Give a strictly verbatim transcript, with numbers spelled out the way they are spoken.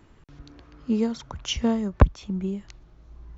я скучаю по тебе